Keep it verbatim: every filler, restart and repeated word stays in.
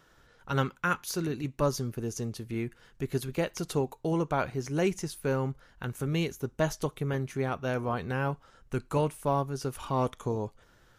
And I'm absolutely buzzing for this interview because we get to talk all about his latest film, and for me it's the best documentary out there right now, The Godfathers of Hardcore.